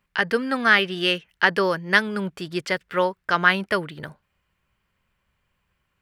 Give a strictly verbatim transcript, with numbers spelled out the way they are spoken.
ꯑꯗꯨꯝ ꯅꯨꯡꯉꯥꯏꯔꯤꯌꯦ, ꯑꯗꯣ ꯅꯪ ꯅꯨꯡꯇꯤꯒꯤ ꯆꯠꯄ꯭ꯔꯣ? ꯀꯃꯥꯏ ꯇꯧꯔꯤꯅꯣ?